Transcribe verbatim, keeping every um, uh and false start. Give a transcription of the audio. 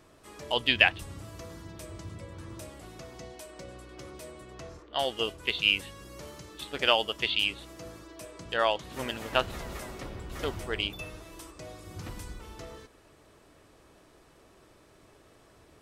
I'll do that. All those fishies. Just look at all the fishies. They're all swimming with us. So pretty.